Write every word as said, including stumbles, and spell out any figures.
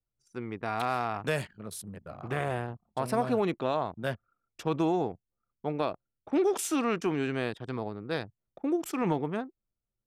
습니다. 네 그렇습니다. 네. 아 생각해 정말 보니까 네. 저도 뭔가 콩국수를 좀 요즘에 자주 먹었는데 콩국수를 먹으면